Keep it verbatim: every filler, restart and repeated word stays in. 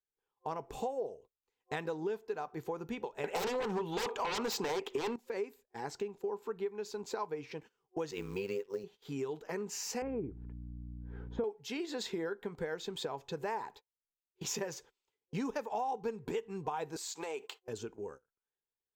on a pole and to lift it up before the people. And anyone who looked on the snake in faith, asking for forgiveness and salvation, was immediately healed and saved. So Jesus here compares himself to that. He says, you have all been bitten by the snake, as it were.